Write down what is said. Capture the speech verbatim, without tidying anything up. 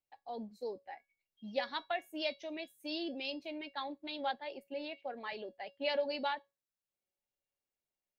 Oxo होता है। यहाँ पर सी एच ओ में सी मेन चेन में काउंट नहीं हुआ था, इसलिए ये फॉर्माइल होता है। क्लियर हो गई बात?